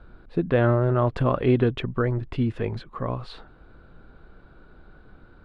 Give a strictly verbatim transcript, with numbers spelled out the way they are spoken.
Sit down and I'll tell Ada to bring the tea things across.